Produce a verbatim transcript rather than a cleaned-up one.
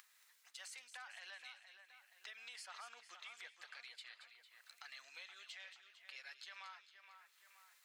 Jacinta એલને તેમની સહાનુભૂતિ વ્યક્ત કરી છે અને ઉમેર્યું છે કે રાજ્યમાં